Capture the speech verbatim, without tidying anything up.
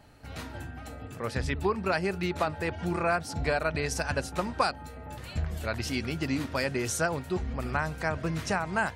Prosesi pun berakhir di Pantai Puran Segara desa adat setempat. Tradisi ini jadi upaya desa untuk menangkal bencana